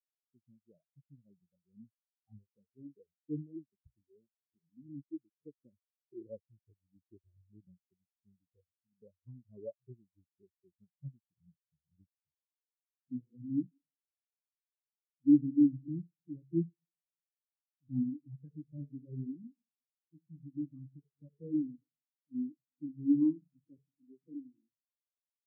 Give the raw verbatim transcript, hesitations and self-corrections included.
C'est qu'on voit la cathédrale de Bayonne à l'occasion d'un semaine de prière pour l'unité des chrétiens. Et la responsabilité réalisée d'introduction du père Gilbert Vangrawa, délégué diocésain à l'écuménisme de l'Église. Nous venons de l'église qui habite dans la capitale de Bayonne, et qui vivait dans ce qu'on appelle le Sénéon, en fait, le Sénéon.